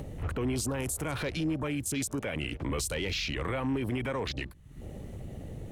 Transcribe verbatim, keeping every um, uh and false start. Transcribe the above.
Кто не знает страха и не боится испытаний. Настоящий рамный внедорожник.